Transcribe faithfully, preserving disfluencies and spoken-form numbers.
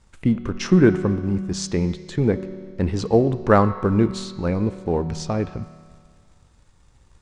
Feet protruded from beneath his stained tunic, and his old brown burnous lay on the floor beside him.